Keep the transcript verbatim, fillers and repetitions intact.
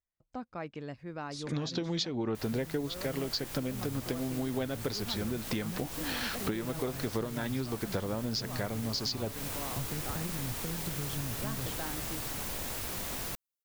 No estoy muy seguro, tendría que buscarlo exactamente, no tengo muy buena percepción del tiempo, pero yo me acuerdo que fueron años lo que tardaron en sacar, no sé si la...